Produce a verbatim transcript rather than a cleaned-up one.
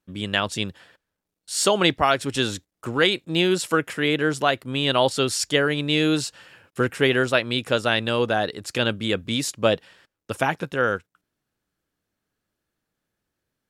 be announcing so many products, which is great news for creators like me and also scary news for creators like me because I know that it's going to be a beast. But the fact that there are